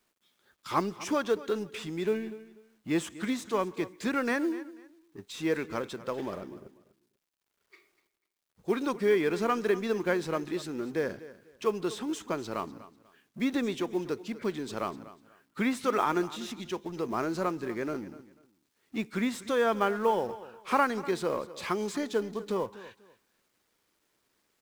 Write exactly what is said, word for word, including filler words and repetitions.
감추어졌던 비밀을 예수 그리스도와 함께 드러낸 지혜를 가르쳤다고 말합니다. 고린도 교회에 여러 사람들의 믿음을 가진 사람들이 있었는데 좀 더 성숙한 사람, 믿음이 조금 더 깊어진 사람, 그리스도를 아는 지식이 조금 더 많은 사람들에게는 이 그리스도야말로 하나님께서 창세 전부터